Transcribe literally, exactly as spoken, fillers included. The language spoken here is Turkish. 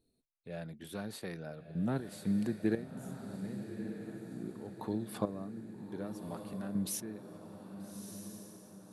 Yani güzel şeyler bunlar. Şimdi direkt hani e, okul falan biraz makinemsi